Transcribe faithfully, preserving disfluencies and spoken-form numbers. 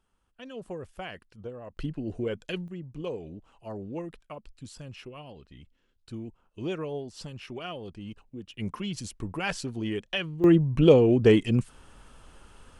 I know for a fact there are people who at every blow are worked up to sensuality, to literal sensuality, which increases progressively at every blow they inflict.